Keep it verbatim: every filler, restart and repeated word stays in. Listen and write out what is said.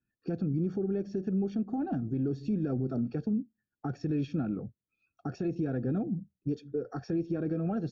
ምክንያቱም ዩኒፎርምሊ አክሰለሬትድ ሞሽን ከሆነ ቬሎሲቲ ይለዋወጣል ምክንያቱም አክሰለሬሽን አለው አክሰለሬት ያደረገ ነው አክሰለሬት ያደረገ ነው ማለት